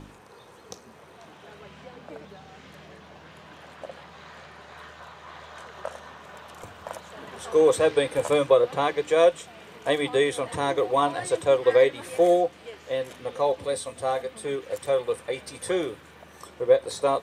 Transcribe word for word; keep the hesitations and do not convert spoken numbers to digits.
Scores have been confirmed by the target judge. Amy Dees on target one has a total of eighty-four, and Nicole Pless on target two a total of eighty-two. We're about to start